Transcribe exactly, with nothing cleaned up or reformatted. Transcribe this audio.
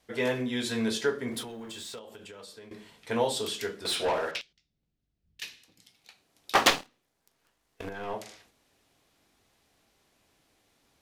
Again, using the stripping tool, which is self-adjusting, you can also strip this wire. And now,